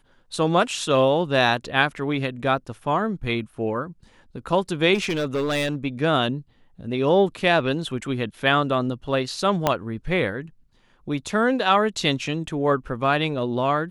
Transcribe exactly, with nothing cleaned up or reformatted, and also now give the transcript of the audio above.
so much so that after we had got the farm paid for, the cultivation of the land begun, and the old cabins which we had found on the place somewhat repaired, we turned our attention toward providing a large